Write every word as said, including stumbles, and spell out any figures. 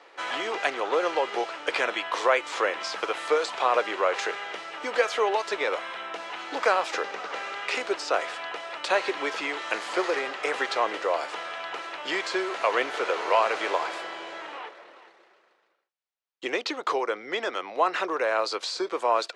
You and your Learner Logbook are going to be great friends for the first part of your road trip. You'll go through a lot together. Look after it. Keep it safe. Take it with you and fill it in every time you drive. You two are in for the ride of your life. You need to record a minimum one hundred hours of supervised